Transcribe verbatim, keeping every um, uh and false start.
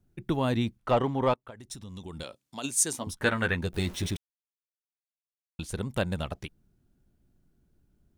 ിട്ടുവാരി കറുമുറ കടിച്ചു തിന്നുകൊണ്ട് മത്സ്യസംസ്കരണ രംഗത്തെ മത്സരം തന്നെ നടത്തി.